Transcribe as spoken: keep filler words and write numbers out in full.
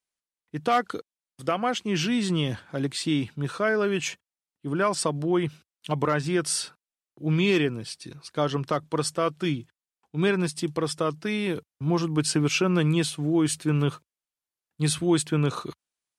Итак, в домашней жизни Алексей Михайлович являл собой образец умеренности, скажем так, простоты. Умеренности и простоты, может быть, совершенно не свойственных, не свойственных